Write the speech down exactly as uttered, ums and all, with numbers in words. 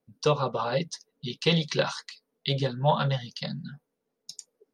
Thora Bright et Kelly Clark, également américaine.